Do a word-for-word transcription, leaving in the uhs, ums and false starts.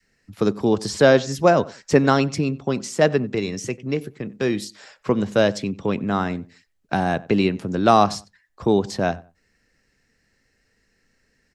for the quarter surged as well to nineteen point seven billion, a significant boost from the thirteen point nine uh, billion from the last quarter.